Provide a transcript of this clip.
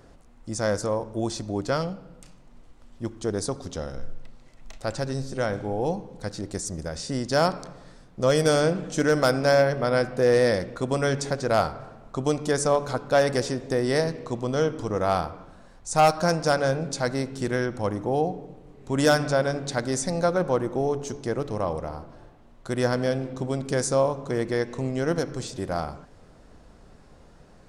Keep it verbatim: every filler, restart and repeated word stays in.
이사야서 오십오 장 육 절에서 구 절. 다 찾으신지를 알고 같이 읽겠습니다. 시작. 너희는 주를 만날 만할 때에 그분을 찾으라. 그분께서 가까이 계실 때에 그분을 부르라. 사악한 자는 자기 길을 버리고 불의한 자는 자기 생각을 버리고 주께로 돌아오라. 그리하면 그분께서 그에게 긍휼을 베푸시리라.